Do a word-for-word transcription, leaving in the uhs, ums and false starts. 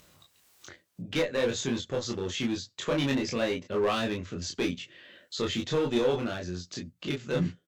get there as soon as possible. She was twenty minutes late arriving for the speech, so she told the organisers to give them